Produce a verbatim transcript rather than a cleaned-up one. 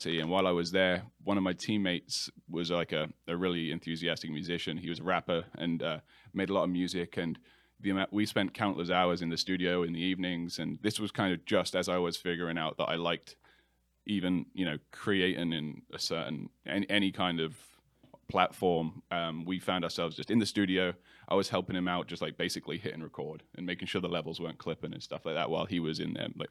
And while I was there, one of my teammates was like a, a really enthusiastic musician. He was a rapper and uh, made a lot of music. And the amount, we spent countless hours in the studio in the evenings. And this was kind of just as I was figuring out that I liked even, you know, creating in a certain, any, any kind of platform. Um, we found ourselves just in the studio. I was helping him out, just like basically hit and record and making sure the levels weren't clipping and stuff like that while he was in there like